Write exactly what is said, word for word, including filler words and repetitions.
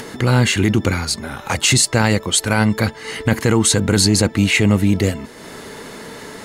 Pláž lidu prázdná a čistá jako stránka, na kterou se brzy zapíše nový den.